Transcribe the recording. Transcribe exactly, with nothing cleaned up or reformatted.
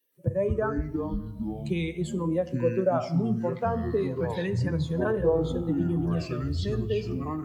Pereira, que es una unidad ejecutora muy importante, referencia nacional en la atención de niños, niñas y adolescentes,